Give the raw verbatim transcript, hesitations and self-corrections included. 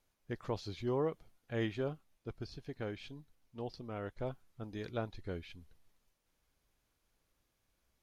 It crosses Europe, Asia, the Pacific Ocean, North America, and the Atlantic Ocean.